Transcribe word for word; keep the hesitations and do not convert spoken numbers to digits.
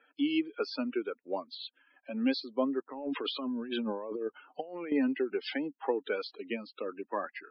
Eve assented at once, and Missus Bundercombe, for some reason or other, only entered a faint protest against our departure.